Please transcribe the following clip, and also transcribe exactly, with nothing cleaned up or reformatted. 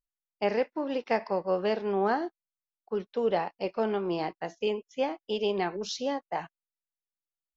Errepublikako gobernua, kultura, ekonomia eta zientzia hiri nagusia da.